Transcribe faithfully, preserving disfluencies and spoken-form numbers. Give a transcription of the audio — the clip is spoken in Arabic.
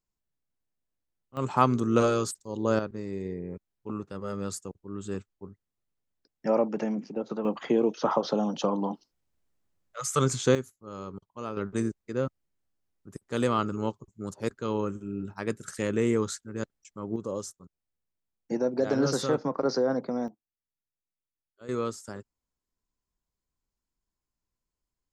الحمد لله يا اسطى، والله يعني كله تمام يا اسطى، وكله زي الفل. يا رب دايما كده تبقى بخير وبصحة وسلامة إن شاء الله. يا اسطى لسه شايف آه، مقال على الريديت كده بتتكلم عن المواقف المضحكة والحاجات الخيالية والسيناريوهات مش موجودة أصلا. إيه ده بجد؟ أنا يعني لسه مثلا، شايف مقالة زي يعني كمان. أيوة يا اسطى، يعني